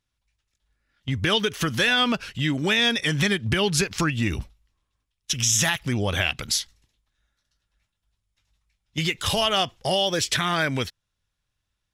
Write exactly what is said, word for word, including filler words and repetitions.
You build it for them, you win, and then it builds it for you. It's exactly what happens. You get caught up all this time with